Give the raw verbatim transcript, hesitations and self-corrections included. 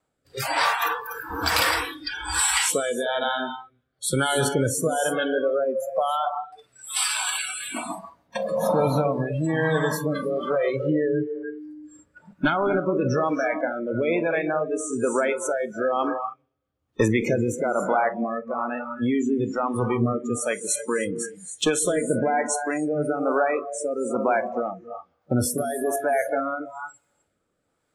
Slide that on. So now I'm just going to slide them into the right spot. This goes over here. This one goes right here. Now we're going to put the drum back on. The way that I know this is the right side drum is because it's got a black mark on it. Usually the drums will be marked just like the springs. Just like the black spring goes on the right, so does the black drum. I'm going to slide this back on.